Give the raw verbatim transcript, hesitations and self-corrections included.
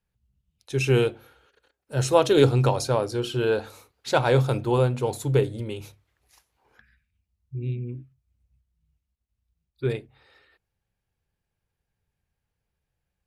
就是呃，说到这个就很搞笑，就是上海有很多的那种苏北移民。嗯，对，